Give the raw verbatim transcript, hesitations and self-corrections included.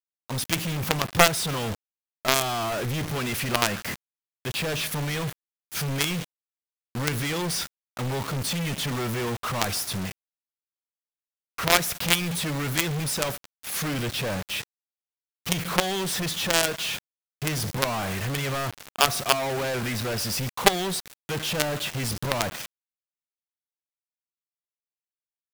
I'm speaking from a personal uh, viewpoint, if you like. The church for me, for me reveals and will continue to reveal Christ to me. Christ came to reveal himself through the church. He calls his church his bride. How many of us are aware of these verses? He calls the church his bride.